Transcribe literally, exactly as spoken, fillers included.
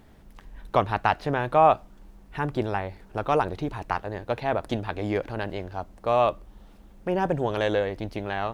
ก่อนผ่าตัดใช่ไหมก็ห้ามกินอะไรแล้วก็หลังจากที่ผ่าตัดแล้วเนี่ยก็แค่แบบกินผักเยอะๆเท่านั้นเองครับก็ไม่น่าเป็นห่วงอะไรเลยจริงๆแล้ว